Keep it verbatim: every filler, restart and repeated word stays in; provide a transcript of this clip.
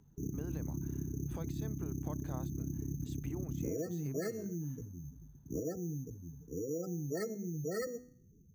medlemmer. For eksempel podcasten Spionchefens Hemmelighed.